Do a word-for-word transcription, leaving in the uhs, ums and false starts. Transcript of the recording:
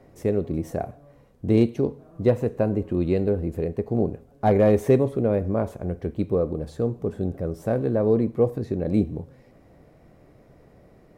sean utilizadas. De hecho, ya se están distribuyendo en las diferentes comunas. Agradecemos una vez más a nuestro equipo de vacunación por su incansable labor y profesionalismo